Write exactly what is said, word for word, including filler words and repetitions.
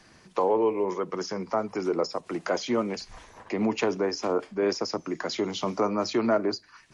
todos los representantes de las aplicaciones, que muchas de esas, de esas aplicaciones son transnacionales,